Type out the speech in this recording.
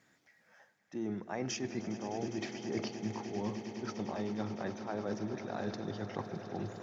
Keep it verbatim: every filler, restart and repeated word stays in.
Dem einschiffigen Bau mit viereckigem Chor ist am Eingang ein teilweise mittelalterlicher Glockenturm.